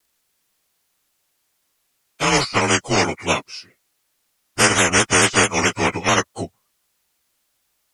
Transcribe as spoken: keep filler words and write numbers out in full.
Talossa oli kuollut lapsi. Perheen eteiseen oli tuotu arkku.